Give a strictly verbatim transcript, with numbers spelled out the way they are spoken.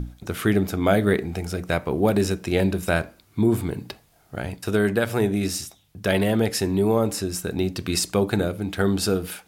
the freedom to migrate and things like that, but what is at the end of that movement, right? So there are definitely these dynamics and nuances that need to be spoken of in terms of